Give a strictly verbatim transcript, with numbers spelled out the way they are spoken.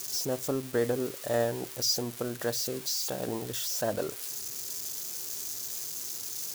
snaffle bridle and a simple dressage style English saddle.